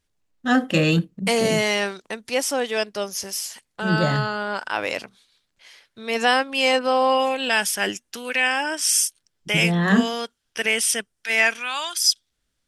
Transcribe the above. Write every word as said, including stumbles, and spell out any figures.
Ok, ok, Eh, empiezo yo entonces. ya. Ah, a ver, me da miedo las alturas. Ya. Tengo trece perros